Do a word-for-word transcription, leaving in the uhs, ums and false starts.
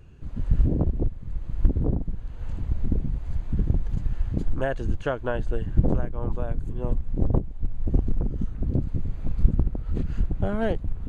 Matches the truck nicely, black on black, you know. Alright,